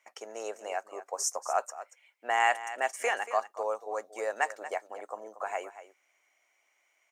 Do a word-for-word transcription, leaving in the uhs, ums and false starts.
neki név nélkül posztokat, mert, mert félnek attól, hogy megtudják mondjuk a munkahelyük